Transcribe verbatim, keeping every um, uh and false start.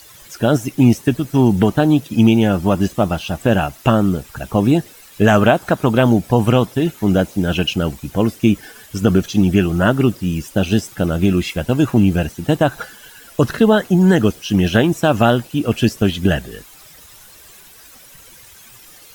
Skaz Instytutu Botaniki imienia Władysława Schaffera Pan w Krakowie, laureatka programu Powroty Fundacji na Rzecz Nauki Polskiej, zdobywczyni wielu nagród i stażystka na wielu światowych uniwersytetach, odkryła innego sprzymierzeńca walki o czystość gleby.